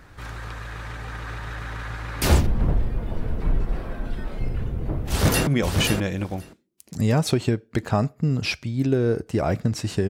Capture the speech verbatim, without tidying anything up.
Irgendwie auch eine schöne Erinnerung. Ja, solche bekannten Spiele, die eignen sich ja